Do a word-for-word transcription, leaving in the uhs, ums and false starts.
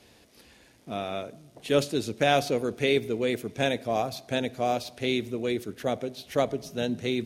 Uh, just as the Passover paved the way for Pentecost, Pentecost paved the way for trumpets, trumpets then paved